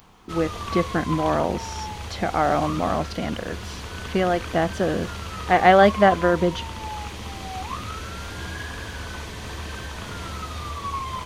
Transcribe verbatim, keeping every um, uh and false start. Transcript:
with different morals to our own moral standards. I feel like that's a... I, I like that verbiage.